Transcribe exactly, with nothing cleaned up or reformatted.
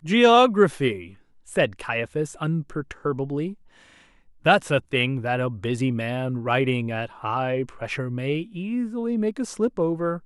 "Geography," said Caiaphas unperturbably. "That's a thing that a busy man writing at high pressure may easily make a slip over.